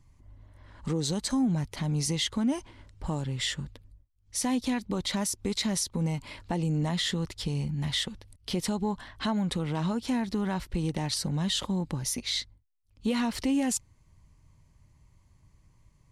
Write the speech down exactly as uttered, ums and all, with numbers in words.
روزا تا اومد تمیزش کنه پاره شد. سعی کرد با چسب بچسبونه ولی نشد که نشد. کتابو همونطور رها کرد و رفت پی درس و مشق و بازیش. یه هفته ای از